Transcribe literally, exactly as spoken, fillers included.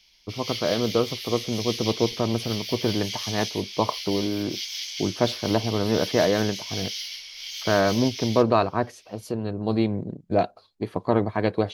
بفكر في أيام الدراسة افتكرت إني كنت باتوتر مثلًا من كتر الامتحانات والضغط وال والفشخ اللي إحنا كنا بنبقى فيها أيام الامتحانات، فممكن برضه على العكس تحس إن الماضي م لأ، بيفكّرك بحاجات وحشة.